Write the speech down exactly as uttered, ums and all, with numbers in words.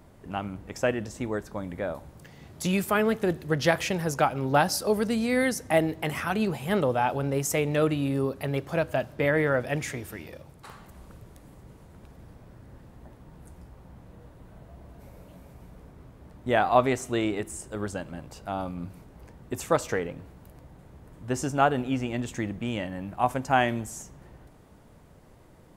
and I'm excited to see where it's going to go. Do you find like the rejection has gotten less over the years? And, and how do you handle that when they say no to you and they put up that barrier of entry for you? Yeah, obviously it's a resentment. Um, it's frustrating. This is not an easy industry to be in, and oftentimes